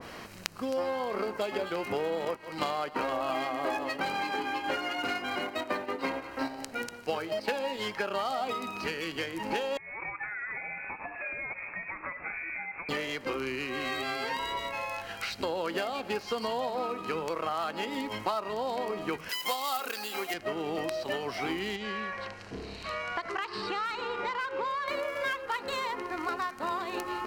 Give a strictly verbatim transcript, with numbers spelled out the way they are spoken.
гордая любовь моя. Пойте, играйте ей песни вы, что я весною ранней порою в армию иду служить. Так прощай, дорогой наш боец молодой,